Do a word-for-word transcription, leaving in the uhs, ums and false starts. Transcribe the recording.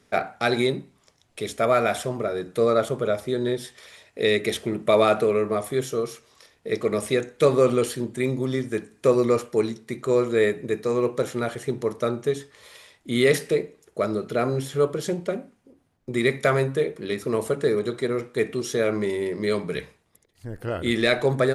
a alguien que estaba a la sombra de todas las operaciones, eh, que exculpaba a todos los mafiosos, eh, conocía todos los intríngulis de todos los políticos, de, de todos los personajes importantes. Y este, cuando Trump se lo presentan, directamente le hizo una oferta y digo, yo quiero que tú seas mi, mi hombre. Eh, Claro. Y le ha acompañado